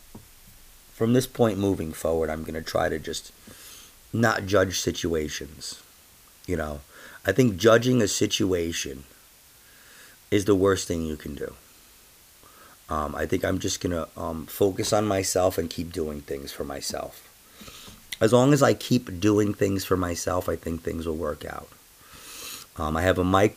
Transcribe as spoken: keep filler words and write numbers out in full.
from this point moving forward, I'm going to try to just not judge situations. You know, I think judging a situation is the worst thing you can do. Um, I think I'm just going to um, focus on myself and keep doing things for myself. As long as I keep doing things for myself, I think things will work out. Um, I have a mic